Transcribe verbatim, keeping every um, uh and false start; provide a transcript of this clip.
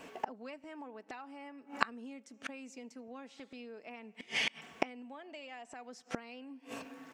with him or without him, I'm here to praise you and to worship you. And and one day as I was praying,